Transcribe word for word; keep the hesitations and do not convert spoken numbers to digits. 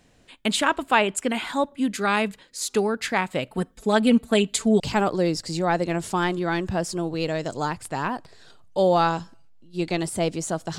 And Shopify, it's going to help you drive store traffic with plug-and-play tools. Cannot lose, because you're either going to find your own personal weirdo that likes that, or you're going to save yourself the